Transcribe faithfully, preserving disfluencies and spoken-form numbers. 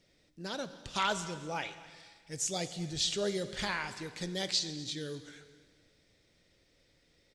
not a positive light. It's like you destroy your path, your connections, your